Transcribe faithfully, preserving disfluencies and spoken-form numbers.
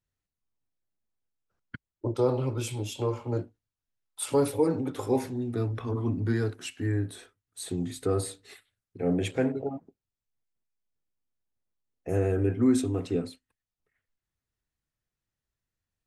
Und dann habe ich mich noch mit zwei Freunden getroffen, wir haben ein paar Runden Billard gespielt, bisschen dies, das. Ja, bin ich pennen gegangen. Äh, mit Luis und Matthias.